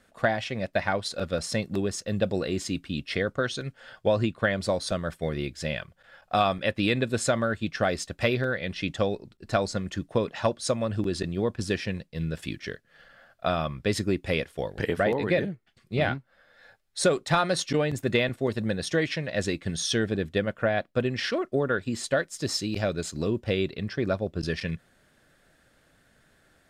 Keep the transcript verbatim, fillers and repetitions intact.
crashing at the house of a Saint Louis N double A C P chairperson while he crams all summer for the exam. Um, at the end of the summer, he tries to pay her, and she told, tells him to, quote, help someone who is in your position in the future. Um, basically, pay it forward. Pay it right? forward, Again, yeah. yeah. Mm-hmm. So Thomas joins the Danforth administration as a conservative Democrat, but in short order, he starts to see how this low-paid entry-level position